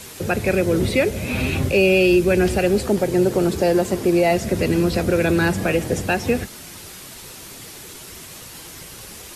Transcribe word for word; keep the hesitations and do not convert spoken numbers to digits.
Parque Revolución eh, y bueno, estaremos compartiendo con ustedes las actividades que tenemos ya programadas para este espacio.